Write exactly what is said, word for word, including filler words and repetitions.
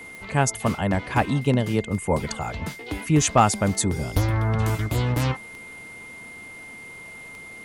Podcast von einer K I generiert und vorgetragen. Viel Spaß beim Zuhören.